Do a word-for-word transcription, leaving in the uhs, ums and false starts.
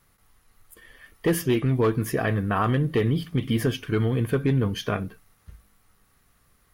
Deswegen wollten sie einen Namen, der nicht mit dieser Strömung in Verbindung stand.